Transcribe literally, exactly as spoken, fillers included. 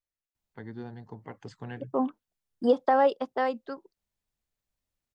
para que tú también compartas con él. Oh, y estaba ahí, estaba ahí tú.